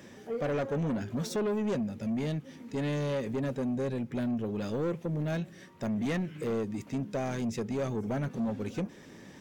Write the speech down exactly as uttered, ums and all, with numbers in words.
para la comuna. No es solo vivienda, también tiene, viene a atender el plan regulador comunal, también eh, distintas iniciativas urbanas como por ejemplo